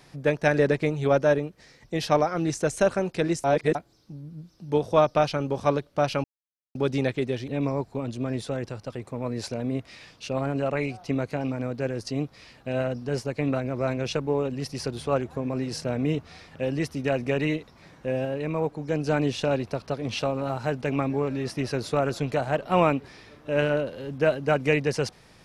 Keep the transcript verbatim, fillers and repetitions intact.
دەنگتان لێ دەکەین هیوادارین ئینشاڵڵا ئەم لیستە سەرخەن کە لیست بۆ خوا پاشان بۆ خەڵک پاشان بۆ دینەکەی دەژین. ئێمە وەکو ئەنجومەنی سواری تەختەقی کۆمەڵی ئیسلامی شەوانە لە ڕێی تیمەکانمانەوە دەرەچین دەست دەکەین بانگەشە بۆ لیستی سەد و سواری کۆمەڵی ئیسلامی لیستی دادگەری. ئێمە وەکو گەنجانی شاری تەختەق ئینشاڵڵا هەر دەگمان بۆ لیستی سەد و سوارە چونکە هەر ئەوان دادگەری دەسەست